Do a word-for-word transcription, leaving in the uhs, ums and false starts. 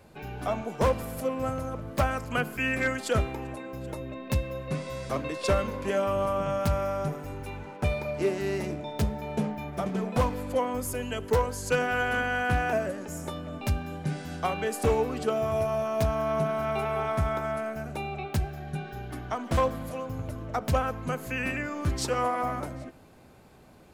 I'm hopeful about my future. I'm a champion. Yeah. I'm a workforce in the process. I'm a soldier. I'm hopeful about my future.